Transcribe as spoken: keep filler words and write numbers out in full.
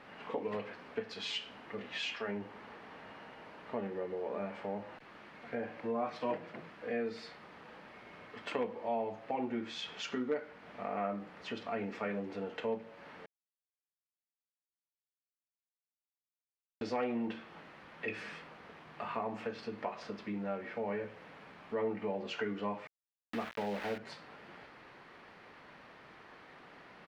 A couple of bits of bloody string. Can't even remember what they're for. Okay, and last up is a tub of Bondus screw grip. Um, it's just iron filings in a tub. Designed if a ham-fisted bastard's been there before you. Rounded all the screws off, knocked all the heads.